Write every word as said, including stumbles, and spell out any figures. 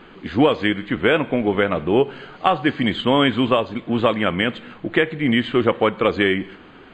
Juazeiro tiveram com o governador, as definições, os, os alinhamentos. O que é que de início o senhor já pode trazer aí